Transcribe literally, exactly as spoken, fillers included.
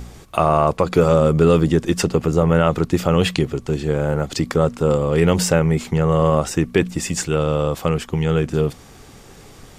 A pak bylo vidět i, co to znamená pro ty fanoušky, protože například jenom jsem jich mělo asi pět tisíc fanoušků měli